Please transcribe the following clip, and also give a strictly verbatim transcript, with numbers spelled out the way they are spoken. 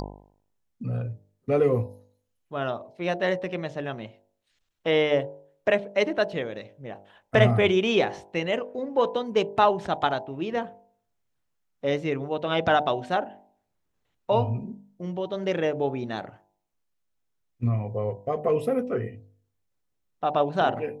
Dale, dale vos. Bueno, fíjate este que me salió a mí. Eh, pref- este está chévere. Mira, Ajá. ¿preferirías tener un botón de pausa para tu vida? Es decir, un botón ahí para pausar o Ujú. un botón de rebobinar. No, para pausar está bien. Para pausar. Porque